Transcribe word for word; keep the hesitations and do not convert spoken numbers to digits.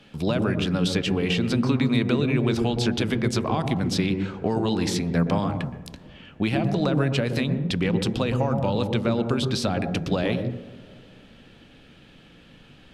leverage in those situations, including the ability to withhold certificates of occupancy or releasing their bond. We have the leverage, I think, to be able to play hardball if developers decided to play